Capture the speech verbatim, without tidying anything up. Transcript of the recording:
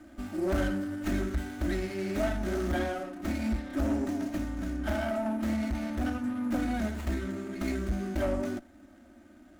One, two, three, and around we go. How many numbers do you know?